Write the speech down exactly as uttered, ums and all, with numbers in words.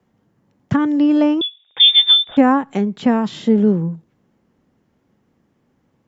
Tan Lee Leng Chia and Chia Shi Lu.